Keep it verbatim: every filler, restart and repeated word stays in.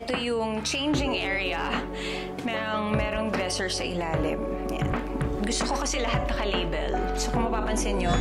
Ito yung changing area. Merong, merong dresser sa ilalim. Yan. Gusto ko kasi lahat naka-label. So kung mapapansin nyo,